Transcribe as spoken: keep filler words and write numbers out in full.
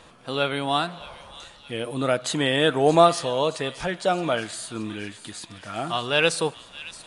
Hello everyone. 예, 오늘 아침에 로마서 제팔 장 말씀을 읽겠습니다. Uh, let us open